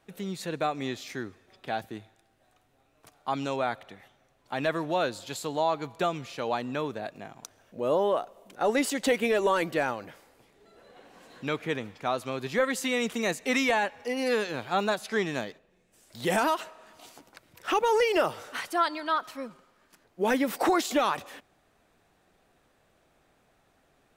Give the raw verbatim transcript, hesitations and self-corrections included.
Everything you said about me is true, Kathy. I'm no actor. I never was, just a log of dumb show. I know that now. Well, at least you're taking it lying down. No kidding, Cosmo. Did you ever see anything as idiot uh, on that screen tonight? Yeah? How about Lena? Don, you're not through. Why, of course not.